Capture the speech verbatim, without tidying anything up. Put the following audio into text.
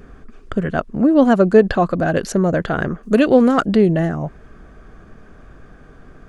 put it up. We will have a good talk about it some other time, but it will not do now.